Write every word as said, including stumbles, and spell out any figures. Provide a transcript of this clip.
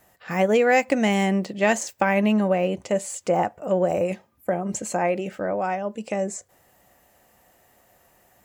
highly recommend just finding a way to step away from society for a while, because